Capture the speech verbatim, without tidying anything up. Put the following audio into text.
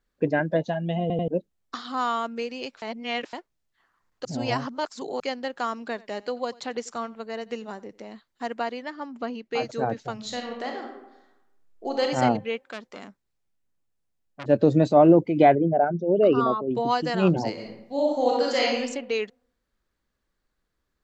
कोई जान पहचान में है इधर? हाँ, मेरी एक फ्रेंड है, तो जो हाँ। हम जू के अंदर काम करता है, तो वो अच्छा डिस्काउंट वगैरह दिलवा देते हैं हर बारी ना। हम वहीं पे जो अच्छा भी अच्छा। फंक्शन होता है ना, उधर ही हाँ। सेलिब्रेट करते हैं। अच्छा, तो उसमें सौ लोग की गैदरिंग आराम से हो जाएगी ना? हाँ, कोई बहुत दिक्कत नहीं आराम ना से। होगा? वो हो तो जाएगी वैसे डेढ़